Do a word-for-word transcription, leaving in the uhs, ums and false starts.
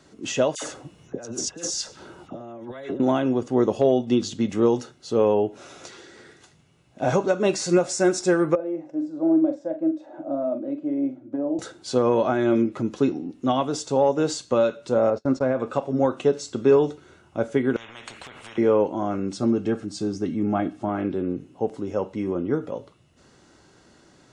shelf as it sits, uh, right in line with where the hole needs to be drilled. So I hope that makes enough sense to everybody. This is only my second um, A K build, so I am complete novice to all this, but uh, since I have a couple more kits to build, I figured I'd make a quick video on some of the differences that you might find and hopefully help you on your build.